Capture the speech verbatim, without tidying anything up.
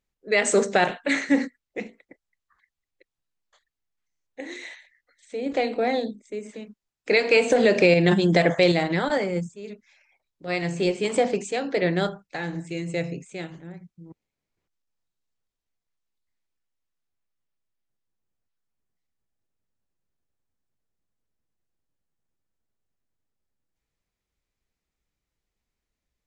de asustar. Sí, tal cual, sí, sí. Creo que eso es lo que nos interpela, ¿no? De decir, bueno, sí, es ciencia ficción, pero no tan ciencia ficción, ¿no? Es como-